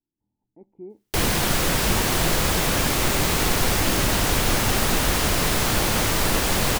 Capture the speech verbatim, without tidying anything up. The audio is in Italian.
è che